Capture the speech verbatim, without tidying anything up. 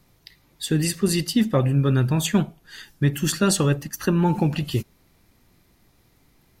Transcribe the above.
Ce dispositif part d'une bonne intention, mais tout cela serait extrêmement compliqué.